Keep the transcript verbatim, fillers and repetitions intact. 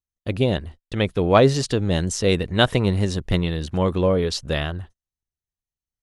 Again, to make the wisest of men say that nothing in his opinion is more glorious than